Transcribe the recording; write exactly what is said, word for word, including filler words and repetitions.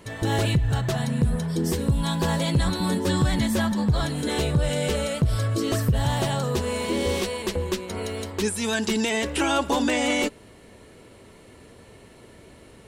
Pai papa no sungangale na muntu wenesa kukona iwe. Just fly away. Nisiwa ndine trouble me.